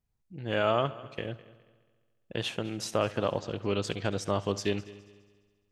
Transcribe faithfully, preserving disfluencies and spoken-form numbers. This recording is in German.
Ja, okay. Ich finde Starkiller auch sehr cool, deswegen kann ich es nachvollziehen.